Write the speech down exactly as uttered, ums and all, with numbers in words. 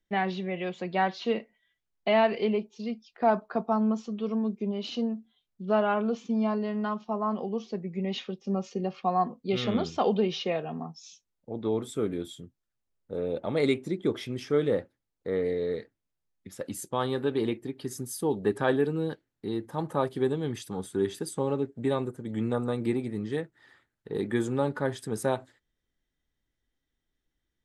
enerji veriyorsa. Gerçi eğer elektrik kap- kapanması durumu güneşin zararlı sinyallerinden falan olursa, bir güneş fırtınasıyla falan Hmm, yaşanırsa, o da işe yaramaz. o doğru söylüyorsun. Ee, ama elektrik yok. Şimdi şöyle, e, mesela İspanya'da bir elektrik kesintisi oldu. Detaylarını e, tam takip edememiştim o süreçte. Sonra da bir anda tabii gündemden geri gidince e, gözümden kaçtı. Mesela